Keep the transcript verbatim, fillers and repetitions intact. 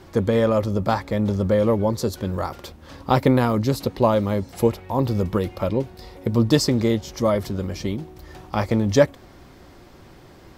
the bale out of the back end of the baler once it's been wrapped. I can now just apply my foot onto the brake pedal. It will disengage drive to the machine. I can eject